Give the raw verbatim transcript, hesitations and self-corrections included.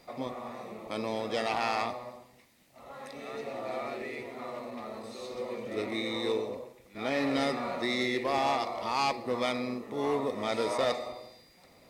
मनोजनः द्रवीयो नैनद्दीवा आब्रुवन् पूर्वमरसत्